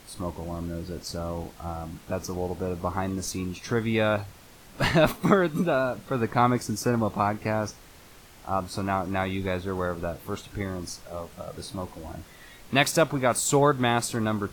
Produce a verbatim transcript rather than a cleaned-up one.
Smoke Alarm knows it. So um, that's a little bit of behind the scenes trivia for the for the Comics and Cinema podcast. Um, so now now you guys are aware of that first appearance of uh, the Smoke Alarm. Next up, we got Swordmaster number